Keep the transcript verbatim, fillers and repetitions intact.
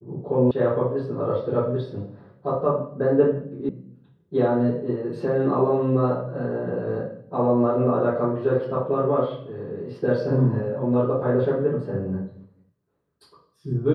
bu konu şey yapabilirsin, araştırabilirsin. Hatta ben de yani e, senin alanla e, alanlarınla alakalı güzel kitaplar var. E, istersen hmm. e, onları da paylaşabilirim seninle. Sizde